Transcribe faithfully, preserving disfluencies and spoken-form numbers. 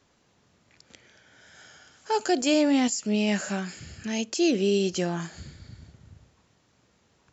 академия смеха найти видео